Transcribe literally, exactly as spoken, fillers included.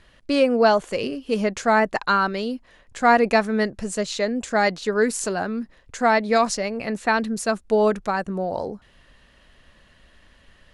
Being wealthy, he had tried the army, tried a government position, tried Jerusalem, tried yachting, and found himself bored by them all.